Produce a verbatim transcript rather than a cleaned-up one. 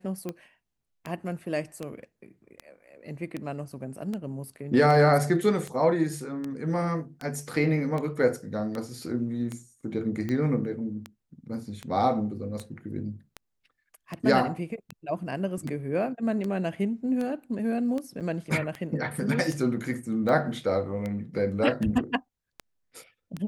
noch so, hat man vielleicht so, entwickelt man noch so ganz andere Muskeln, die Ja, man ja, es gibt so eine Frau, die ist ähm, immer als Training immer rückwärts gegangen. Das ist irgendwie für deren Gehirn und deren, weiß nicht, Waden besonders gut gewesen. Hat man dann Ja, entwickelt auch ein anderes Gehör, wenn man immer nach hinten hört, hören muss, wenn man nicht immer nach hinten ja, gucken muss? vielleicht. Und du kriegst so einen Nackenstarre und dein Nacken.